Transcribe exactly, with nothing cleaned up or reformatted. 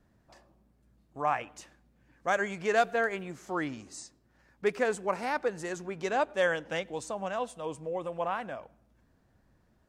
right. Right? Or you get up there and you freeze. Because what happens is we get up there and think, well, someone else knows more than what I know.